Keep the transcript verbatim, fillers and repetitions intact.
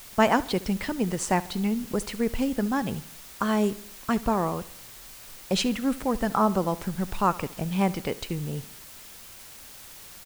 My object in coming this afternoon was to repay the money I I borrowed." And she drew forth an envelope from her pocket and handed it to me.